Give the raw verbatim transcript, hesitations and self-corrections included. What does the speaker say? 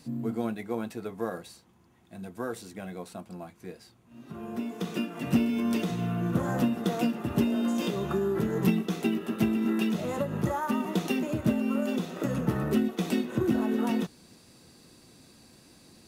we're going to go into the verse, and the verse is going to go something like this.